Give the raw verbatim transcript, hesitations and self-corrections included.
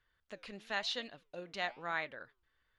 The Confession of Odette Rider.